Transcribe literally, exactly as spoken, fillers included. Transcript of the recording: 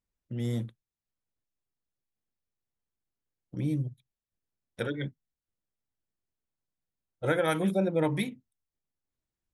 مين؟ مين؟ الراجل الراجل العجوز ده اللي بيربيه؟